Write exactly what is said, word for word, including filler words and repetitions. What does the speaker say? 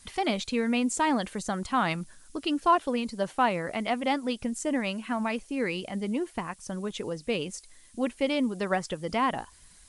Finished, he remained silent for some time, looking thoughtfully into the fire and evidently considering how my theory and the new facts on which it was based would fit in with the rest of the data.